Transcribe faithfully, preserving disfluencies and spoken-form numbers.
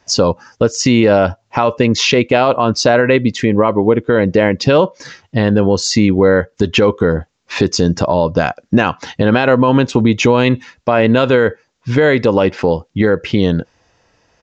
So let's see uh, how things shake out on Saturday between Robert Whitaker and Darren Till, and then we'll see where the Joker fits into all of that. Now, in a matter of moments, we'll be joined by another very delightful European